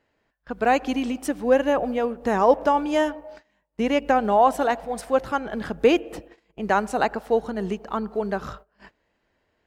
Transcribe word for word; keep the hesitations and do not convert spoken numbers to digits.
Gebruik hierdie lied se woorde om jou te help daarmee. Direk daarna sal ek vir ons voortgaan in gebed en dan sal ek 'n volgende lied aankondig.